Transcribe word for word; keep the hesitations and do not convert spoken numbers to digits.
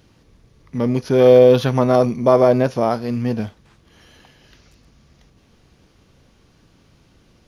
We moeten uh, zeg maar naar waar wij net waren, in het midden.